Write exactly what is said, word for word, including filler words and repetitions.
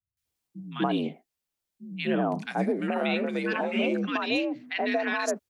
money. You know, you know I, I think remember being I made money, money and, and then had to